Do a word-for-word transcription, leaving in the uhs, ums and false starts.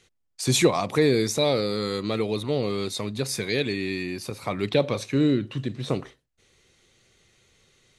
C'est sûr. Après, ça, euh, malheureusement, euh, ça veut dire c'est réel et ça sera le cas parce que tout est plus simple.